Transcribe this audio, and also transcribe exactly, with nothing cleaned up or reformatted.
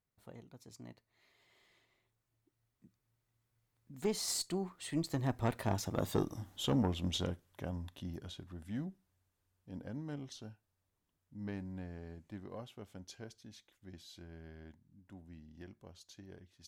forældre til sådan et. Hvis du synes, den her podcast har været fed, så må du som sagt gerne give os et review, en anmeldelse. Men øh, det vil også være fantastisk, hvis øh, du vil hjælpe os til at eksistere.